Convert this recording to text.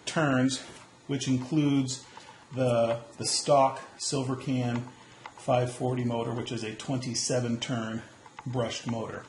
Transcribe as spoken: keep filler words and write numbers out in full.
turns, which includes the, the stock Silvercan five forty motor, which is a twenty-seven turn brushed motor.